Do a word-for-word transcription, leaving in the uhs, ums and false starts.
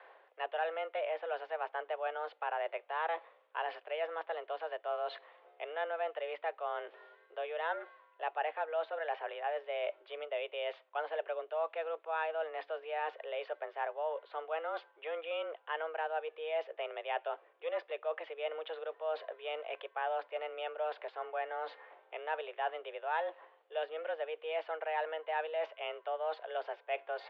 Naturalmente, eso los hace bastante buenos para detectar a las estrellas más talentosas de todos. En una nueva entrevista con Doyuram, la pareja habló sobre las habilidades de Jimin de B T S. Cuando se le preguntó qué grupo idol en estos días le hizo pensar, wow, ¿son buenos?, Jung-jin ha nombrado a B T S de inmediato. Jun explicó que si bien muchos grupos bien equipados tienen miembros que son buenos en una habilidad individual, los miembros de B T S son realmente hábiles en todos los aspectos.